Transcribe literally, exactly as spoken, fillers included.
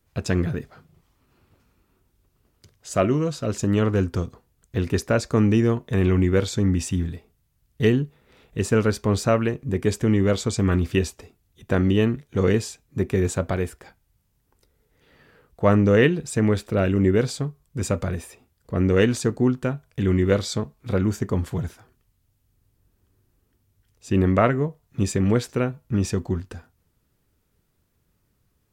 a Changadeva. Saludos al Señor del todo, el que está escondido en el universo invisible. Él es el responsable de que este universo se manifieste, y también lo es de que desaparezca. Cuando Él se muestra el universo, desaparece. Cuando Él se oculta, el universo reluce con fuerza. Sin embargo, ni se muestra ni se oculta.